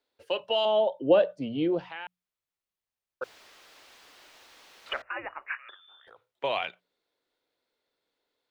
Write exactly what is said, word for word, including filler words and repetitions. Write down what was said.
football. What do you have? But